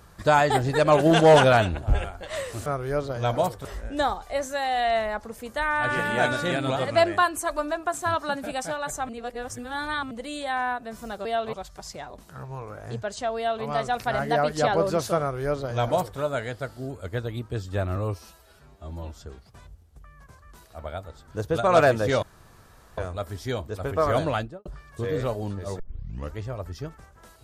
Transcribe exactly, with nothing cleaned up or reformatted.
Necessitem algú molt gran. Nerviosa, ja. La mostra. No, és eh, aprofitar... Ah, ja, ja no vam pensar, quan vam pensar la planificació de la setmana, que vam anar a Andria, vam fer una cosa al Vintage especial. Ah, molt bé. I per això avui el Vintage el farem de Pichi Alonso. Ja pots estar nerviosa. La mostra d'aquest equip és generós amb els seus. A vegades. Després parlarem d'això. L'afició. L'afició amb l'Àngel. Tu tens algun... Una queixa de l'afició?